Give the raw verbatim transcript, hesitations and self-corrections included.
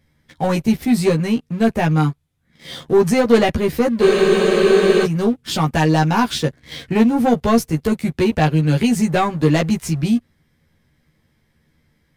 ont été fusionnés, notamment. Au dire de la préfète de Gatineau, Chantal Lamarche, le nouveau poste est occupé par une résidente de l'Abitibi